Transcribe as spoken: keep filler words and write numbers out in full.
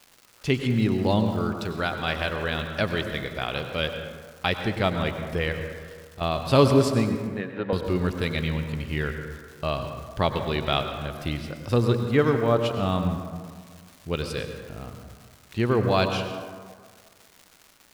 taking me longer to wrap my head around everything about it, but I think I'm like there. Uh, so I was listening, the most boomer thing anyone can hear, uh, probably about N F Ts. So I was like, do you ever watch, um, what is it? Uh, do you ever watch